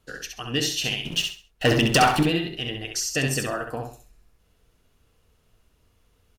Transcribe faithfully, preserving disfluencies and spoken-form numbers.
research on this change has been documented in an extensive article.